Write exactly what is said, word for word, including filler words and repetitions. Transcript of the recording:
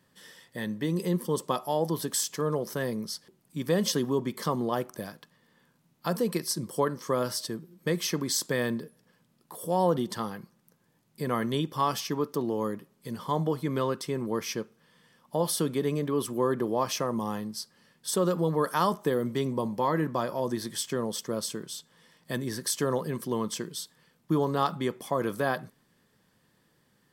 And being influenced by all those external things, eventually we'll become like that. I think it's important for us to make sure we spend quality time in our knee posture with the Lord, in humble humility and worship, also getting into His Word to wash our minds, so that when we're out there and being bombarded by all these external stressors and these external influencers, we will not be a part of that.